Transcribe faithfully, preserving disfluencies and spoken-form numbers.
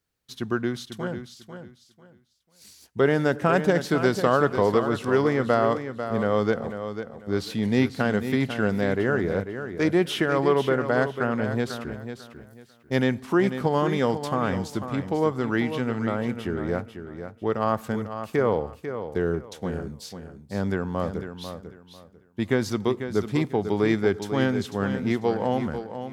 to produce twins. But in the context of this article, that was really about, you know, the, this unique kind of feature in that area, they did share a little bit of background and history. And in pre-colonial times, the people of the region of Nigeria would often kill their twins and their mothers, because the, the people believed that twins were an evil omen.